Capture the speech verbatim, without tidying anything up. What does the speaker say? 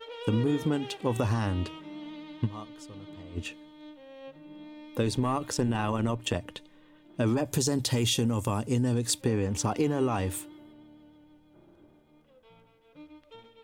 The movement of the hand, marks on a page. Those marks are now an object, a representation of our inner experience, our inner life.